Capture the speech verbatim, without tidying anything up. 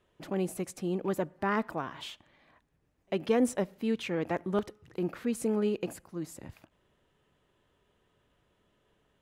twenty sixteen was a backlash against a future that looked increasingly exclusive.